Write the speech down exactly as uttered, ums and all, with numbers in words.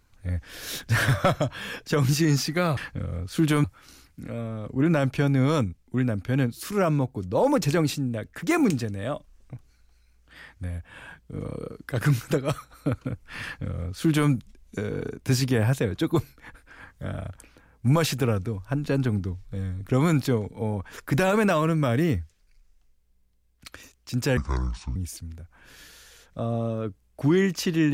예. 정지은 씨가 어, 술 좀 어, 우리 남편은 우리 남편은 술을 안 먹고 너무 제정신이 나 그게 문제네요. 네, 어, 가끔가다가 어, 술 좀 어, 드시게 하세요. 조금 아, 못 마시더라도 한 잔 정도. 예. 그러면 저 어, 그 다음에 나오는 말이 진짜 있습니다. 어, 구일칠일